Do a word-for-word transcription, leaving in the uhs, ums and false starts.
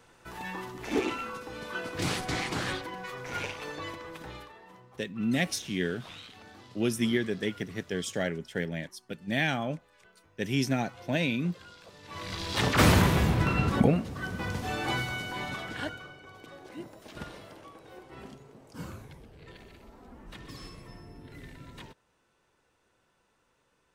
that next year was the year that they could hit their stride with Trey Lance. But now that he's not playing, boom.